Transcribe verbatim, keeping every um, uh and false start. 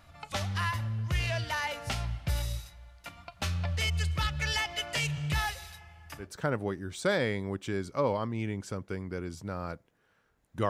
It's kind of what you're saying, which is, oh, I'm eating something that is not